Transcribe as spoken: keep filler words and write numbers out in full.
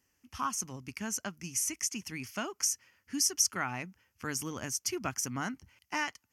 Possible because of the sixty-three folks who subscribe for as little as two bucks a month at